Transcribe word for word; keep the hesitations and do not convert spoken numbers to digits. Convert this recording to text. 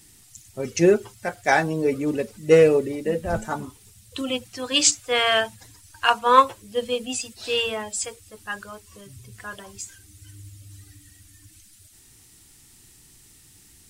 Hồi trước tất cả những người du lịch đều đi đến đó thăm. Tous les touristes euh, avant devaient visiter euh, cette pagode de Cardais.